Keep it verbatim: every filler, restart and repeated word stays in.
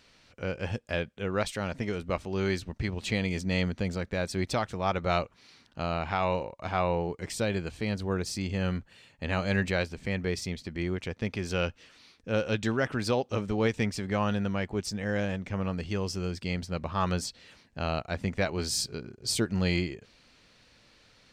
uh, at a restaurant, I think it was Buffalo's, where people chanting his name and things like that. So he talked a lot about uh, how how excited the fans were to see him and how energized the fan base seems to be, which I think is a a direct result of the way things have gone in the Mike Woodson era and coming on the heels of those games in the Bahamas. Uh, I think that was uh, certainly